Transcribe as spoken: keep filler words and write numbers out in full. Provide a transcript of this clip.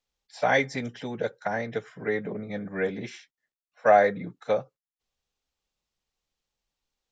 Sides include a kind of red onion relish, fried yuca.